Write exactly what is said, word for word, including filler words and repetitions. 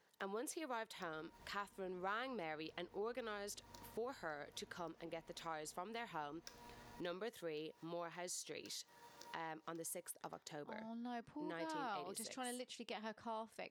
And once he arrived home, Catherine rang Mary and organised for her to come and get the tires from their home, number three, Moorhouse Street, um, on the sixth of October. Oh no, poor girl. Just trying to literally get her car fixed.